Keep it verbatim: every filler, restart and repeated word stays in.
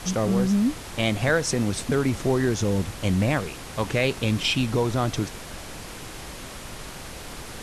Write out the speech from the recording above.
Star Wars. Mm-hmm. And Harrison was thirty-four years old and married, okay? And she goes on to